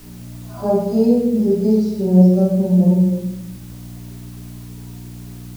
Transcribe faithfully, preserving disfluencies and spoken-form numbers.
Хоккей две тысячи двадцатом году.